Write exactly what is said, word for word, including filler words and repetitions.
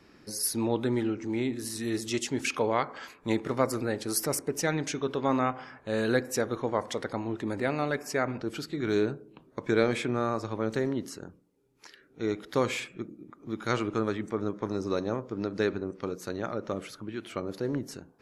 z młodymi ludźmi, z, z dziećmi w szkołach i prowadzę zajęcia. Została specjalnie przygotowana lekcja wychowawcza, taka multimedialna lekcja. Te wszystkie gry opierają się na zachowaniu tajemnicy. Ktoś każe wykonywać im pewne, pewne zadania, pewne, daje pewne polecenia, ale to ma wszystko być utrzymane w tajemnicy.